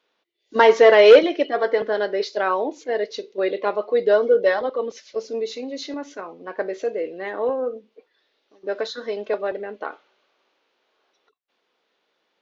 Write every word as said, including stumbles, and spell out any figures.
Mas era ele que estava tentando adestrar a onça? Era tipo, ele estava cuidando dela como se fosse um bichinho de estimação na cabeça dele, né? Ô, meu cachorrinho que eu vou alimentar.